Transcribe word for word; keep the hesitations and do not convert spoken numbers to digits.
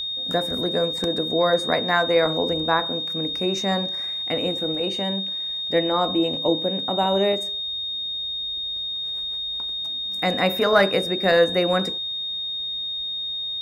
definitely going through a divorce. Right now they are holding back on communication and information. They're not being open about it. And I feel like it's because they want to